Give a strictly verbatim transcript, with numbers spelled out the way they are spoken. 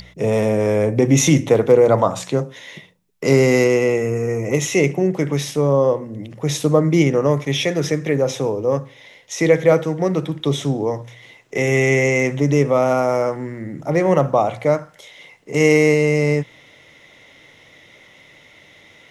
eh, babysitter, però era maschio. E, e sì, comunque questo, questo bambino, no, crescendo sempre da solo, si era creato un mondo tutto suo e vedeva, mm, aveva una barca e